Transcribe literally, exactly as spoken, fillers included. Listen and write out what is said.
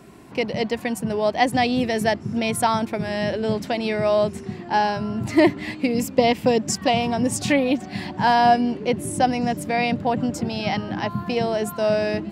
A difference in the world, as naive as that may sound from a little twenty year old um, who's barefoot playing on the street. Um, it's something that's very important to me, and I feel as though